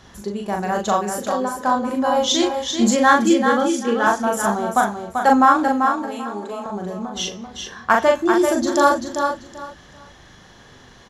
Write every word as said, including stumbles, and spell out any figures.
CCTV camera ચોવીસ કલાક કામગીરીમાં રહેશે, જેનાથી દિવસ કે રાતના સમય પણ તમામ તમામ નોંધવામાં મદદ મળશે. આ તકનીકી સજ્જતા